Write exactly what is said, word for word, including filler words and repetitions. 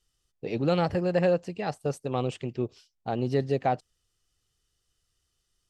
তো এগুলো না থাকলে দেখা যাচ্ছে কি আস্তে আস্তে মানুষ কিন্তু আহ, নিজের যে কাজ